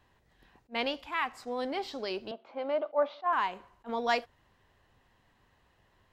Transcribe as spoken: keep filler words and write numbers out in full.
Many cats will initially be timid or shy and will like